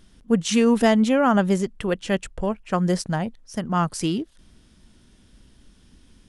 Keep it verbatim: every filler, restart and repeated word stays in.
Would you venture on a visit to a church porch on this night, Saint Mark's Eve?"